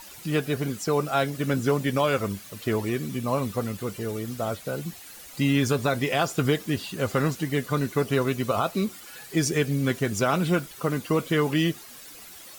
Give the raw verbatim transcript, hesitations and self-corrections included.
die Definition, Dimension die neueren Theorien, die neueren Konjunkturtheorien darstellen. Die sozusagen die erste wirklich äh, vernünftige Konjunkturtheorie, die wir hatten, ist eben eine keynesianische Konjunkturtheorie,